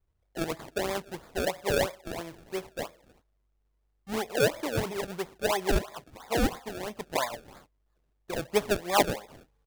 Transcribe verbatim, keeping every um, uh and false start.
in response to social or insistence. You also want to be able to display your approach to enterprise at different levels.